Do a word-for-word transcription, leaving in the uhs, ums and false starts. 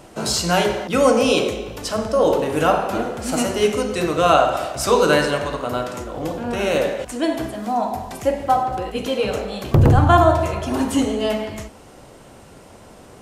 しないようにちゃんとレベルアップさせていくっていうのがすごく大事なことかなっていうのを思って、うん、自分たちもステップアップできるようにもっと頑張ろうっていう気持ちにね